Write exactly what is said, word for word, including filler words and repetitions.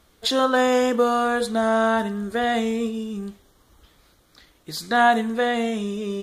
Your labor's not in vain. It's not in vain.